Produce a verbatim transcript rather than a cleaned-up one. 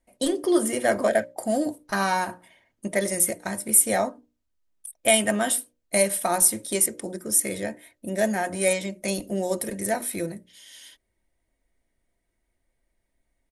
Inclusive agora com a inteligência artificial, é ainda mais é, fácil que esse público seja enganado. E aí a gente tem um outro desafio, né?